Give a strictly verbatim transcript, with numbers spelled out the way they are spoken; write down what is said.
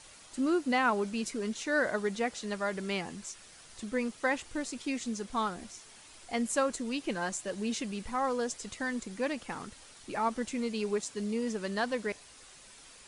To move now would be to ensure a rejection of our demands, to bring fresh persecutions upon us, and so to weaken us that we should be powerless to turn to good account the opportunity which the news of another great